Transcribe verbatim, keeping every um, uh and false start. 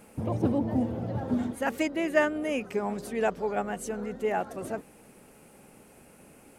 Je porte beaucoup. Ça fait des années qu'on suit la programmation du théâtre. Ça